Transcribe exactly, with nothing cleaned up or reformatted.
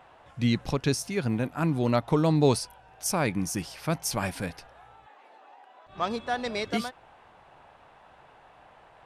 Die protestierenden Anwohner Colombos zeigen sich verzweifelt. Ich